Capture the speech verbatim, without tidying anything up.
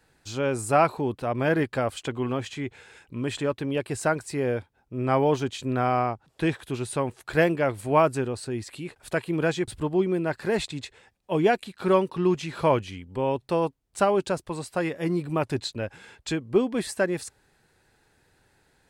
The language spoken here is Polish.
że Zachód, Ameryka w szczególności myśli o tym, jakie sankcje nałożyć na tych, którzy są w kręgach władzy rosyjskich. W takim razie spróbujmy nakreślić, o jaki krąg ludzi chodzi, bo to cały czas pozostaje enigmatyczne. Czy byłbyś w stanie